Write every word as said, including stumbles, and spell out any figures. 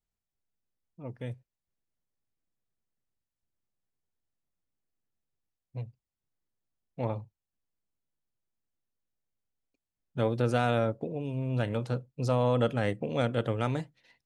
Ok. Ừ. Wow. Đầu thật ra là cũng rảnh đâu thật, do đợt này cũng là đợt đầu năm ấy,